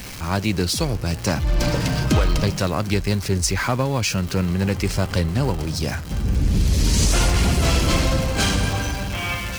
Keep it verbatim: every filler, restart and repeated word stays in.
عديد الصعوبات. والبيت الأبيض ينفي انسحاب واشنطن من الاتفاق النووي.